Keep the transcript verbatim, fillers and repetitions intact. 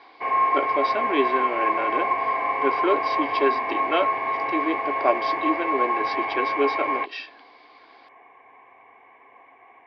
But for some reason or another, the float switches did not activate the pumps even when the switches were submerged.